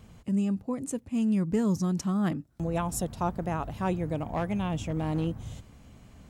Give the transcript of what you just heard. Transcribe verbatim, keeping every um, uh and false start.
and the importance of paying your bills on time. We also talk about how you're going to organize your money.